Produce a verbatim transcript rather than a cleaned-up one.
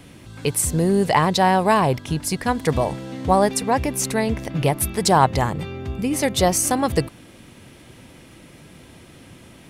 Its smooth, agile ride keeps you comfortable, while its rugged strength gets the job done. These are just some of the